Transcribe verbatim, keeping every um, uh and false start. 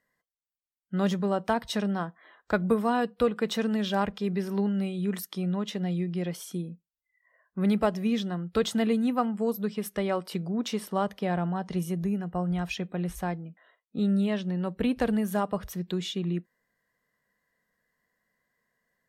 Ночь была так черна, как бывают только черны жаркие безлунные июльские ночи на юге России. В неподвижном, точно ленивом воздухе стоял тягучий сладкий аромат резиды, наполнявший палисадник, и нежный, но приторный запах цветущей липы.